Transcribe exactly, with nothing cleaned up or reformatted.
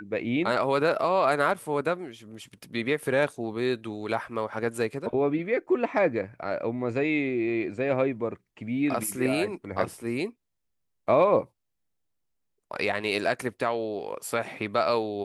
الباقيين. أنا- هو ده، اه انا عارف، هو ده مش مش بت- بيبيع فراخ وبيض ولحمة وحاجات زي كده. هو بيبيع كل حاجة، ع- هما زي زي هايبر كبير بيبيع عادي اصليين كل حاجة. اصليين. اه. يعني الاكل بتاعه صحي بقى،